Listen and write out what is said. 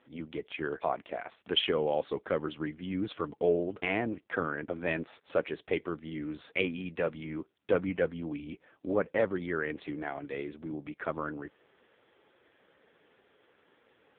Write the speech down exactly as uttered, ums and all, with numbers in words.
you get your podcast. The show also covers reviews from old and current events such as pay-per-views, A E W, W W E, whatever you're into nowadays, we will be covering reviews.